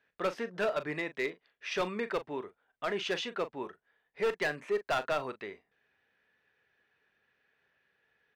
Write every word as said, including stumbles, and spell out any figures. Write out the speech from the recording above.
प्रसिद्ध अभिनेते शम्मी कपूर आणि शशी कपूर हे त्यांचे काका होते.